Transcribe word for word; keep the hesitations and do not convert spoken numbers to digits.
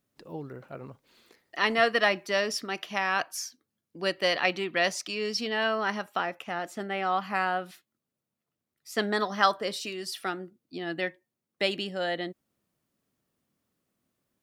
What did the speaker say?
older. I don't know. I know that I dose my cats with it. I do rescues, you know, I have five cats and they all have some mental health issues from, you know, their babyhood. And